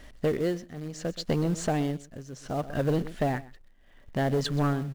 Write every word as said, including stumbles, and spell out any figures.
there is any such thing in science as a self-evident fact. That is one